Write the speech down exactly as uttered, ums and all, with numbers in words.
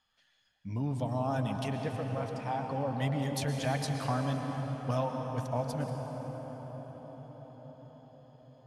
move on and get a different left tackle, or maybe insert Jackson Carman. Well, with Ultimate